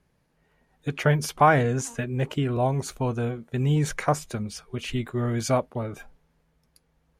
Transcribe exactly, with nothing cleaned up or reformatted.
It transpires that Nicky longs for the Viennese customs which he grows up with.